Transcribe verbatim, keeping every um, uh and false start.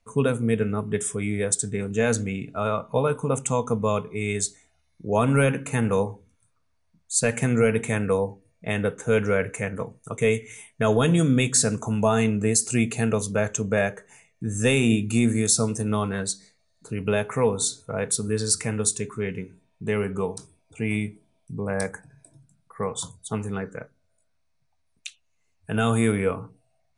could have made an update for you yesterday on Jasmy. Uh, all I could have talked about is one red candle, second red candle, and a third red candle. Okay, now when you mix and combine these three candles back to back, they give you something known as three black crows, right? So this is candlestick reading. There we go, three black crows, something like that. And now here we are.